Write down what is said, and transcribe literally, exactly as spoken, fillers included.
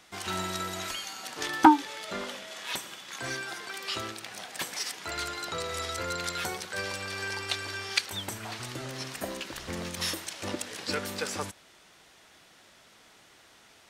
めちゃくちゃさ